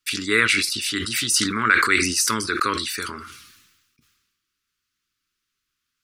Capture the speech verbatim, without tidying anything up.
filière justifiait difficilement la coexistence de corps différents.